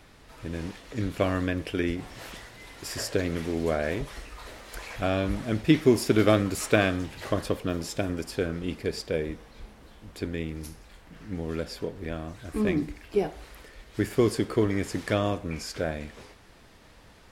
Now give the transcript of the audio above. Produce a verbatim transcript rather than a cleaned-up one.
in an environmentally sustainable way. Um, and people sort of understand, quite often understand the term eco-state to mean more or less what we are, I think. Mm, yeah. We thought of calling it a garden stay.